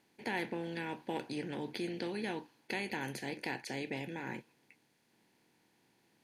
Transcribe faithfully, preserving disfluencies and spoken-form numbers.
喺大埔滘博賢路見到有雞蛋仔格仔餅賣